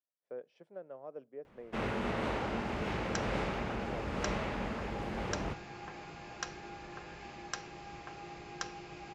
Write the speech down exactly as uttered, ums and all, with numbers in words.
فشفنا إنه هذا البيت ميت.